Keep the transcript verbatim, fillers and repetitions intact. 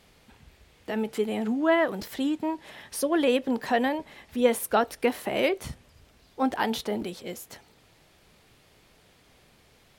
damit wir in Ruhe und Frieden so leben können, wie es Gott gefällt und anständig ist.